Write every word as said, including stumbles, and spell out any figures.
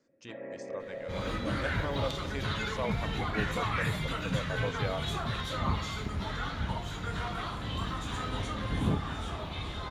chippistrategia. Ehkä mä uudastaan siitä Southampton Bridge-ottelusta, mutta tota tosiaan